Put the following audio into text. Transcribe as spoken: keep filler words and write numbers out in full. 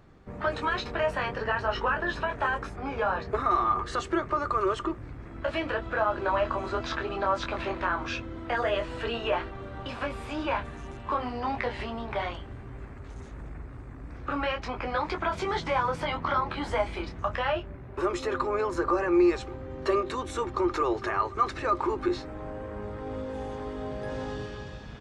Quanto mais depressa a entregares aos guardas de Vartax, melhor. Ah, estás preocupada connosco? A Vendra Prog não é como os outros criminosos que enfrentamos. Ela é fria e vazia, como nunca vi ninguém. Promete-me que não te aproximas dela sem o Kronk e o Zephyr, ok? Vamos ter com eles agora mesmo. Tenho tudo sob controle, Tal. Não te preocupes.